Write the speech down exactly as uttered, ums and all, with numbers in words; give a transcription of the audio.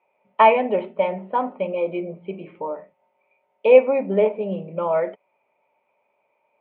I understand something I didn't see before. Every blessing ignored